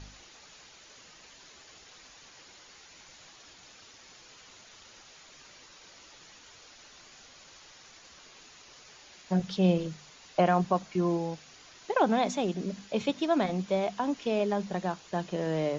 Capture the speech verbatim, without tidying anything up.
Ok, era un po' più... Però non è, sai, effettivamente anche l'altra gatta che